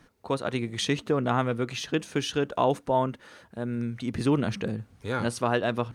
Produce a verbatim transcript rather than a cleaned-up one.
großartige Geschichte und da haben wir wirklich Schritt für Schritt aufbauend ähm, die Episoden erstellt. Ja. Und das war halt einfach